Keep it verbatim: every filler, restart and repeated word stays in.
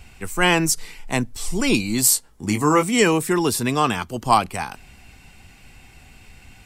your friends, and please leave a review if you're listening on Apple Podcasts.